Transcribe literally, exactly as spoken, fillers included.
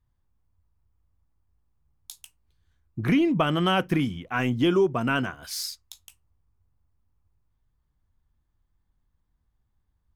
Green banana tree and yellow bananas.